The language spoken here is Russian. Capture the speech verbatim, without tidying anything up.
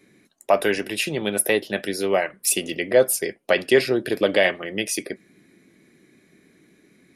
По той же причине мы настоятельно призываем все делегации поддерживать предлагаемую Мексикой